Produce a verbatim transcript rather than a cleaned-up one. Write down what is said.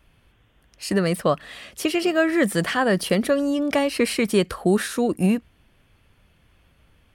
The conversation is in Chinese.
是的，没错。其实这个日子它的全称应该是世界图书与